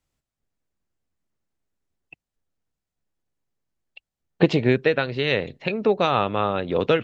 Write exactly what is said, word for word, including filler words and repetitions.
그치, 그때 당시에 생도가 아마 여덟